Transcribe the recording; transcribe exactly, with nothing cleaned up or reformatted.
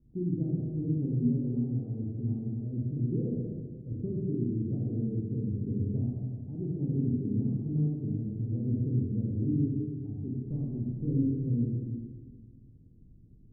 Squeeze out a sprinkle of the overnight hours tonight as some risks associated with this upper area surface goes by. I just don't think it's going to amount to much. The National Weather Service doesn't either. I think probably trace rain